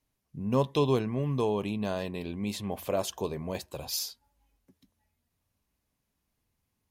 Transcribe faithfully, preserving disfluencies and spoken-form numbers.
No todo el mundo orina en el mismo frasco de muestras.